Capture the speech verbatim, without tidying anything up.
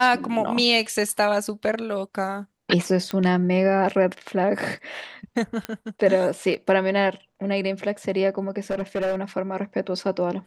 Ah, como No, mi ex estaba súper loca. eso es una mega red flag. Pero sí, para mí una, una green flag sería como que se refiere de una forma respetuosa a todas las